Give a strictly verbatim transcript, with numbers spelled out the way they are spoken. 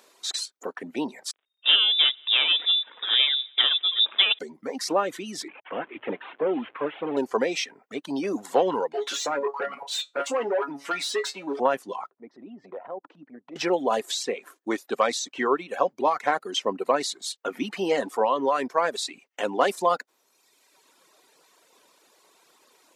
for convenience. Makes life easy, but it can expose personal information, making you vulnerable to cybercriminals. That's why Norton three sixty with LifeLock makes it easy to help keep your digital life safe, with device security to help block hackers from devices, a V P N for online privacy, and LifeLock